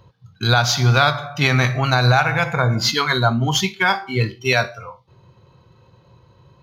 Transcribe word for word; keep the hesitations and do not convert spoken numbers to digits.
La ciudad tiene una larga tradición en la música y el teatro.